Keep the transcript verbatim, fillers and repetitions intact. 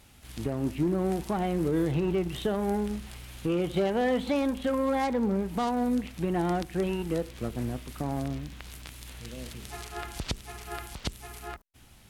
Don't you know why we're hated so? It's ever since old Adam was born, it's been our trade up plucking up a corn.